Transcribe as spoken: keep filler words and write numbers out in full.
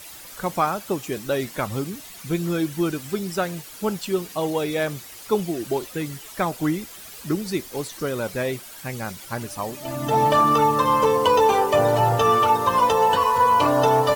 Khám phá câu chuyện đầy cảm hứng về người vừa được vinh danh huân chương O A M công vụ bội tinh cao quý đúng dịp Australia Day hai không hai sáu.